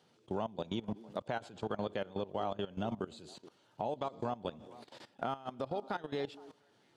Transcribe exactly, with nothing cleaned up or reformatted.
grumbling. Even a passage we're going to look at in a little while here in Numbers is all about grumbling. Um, the whole congregation